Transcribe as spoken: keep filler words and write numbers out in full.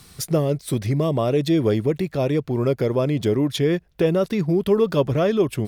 સાંજ સુધીમાં મારે જે વહીવટી કાર્ય પૂર્ણ કરવાની જરૂર છે, તેનાથી હું થોડો ગભરાયેલો છું.